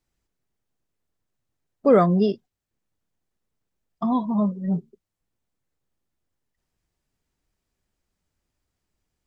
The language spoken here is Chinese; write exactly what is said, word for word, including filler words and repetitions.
不容易哦。